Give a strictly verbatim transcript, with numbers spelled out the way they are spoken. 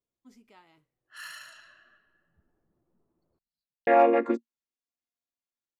musica è?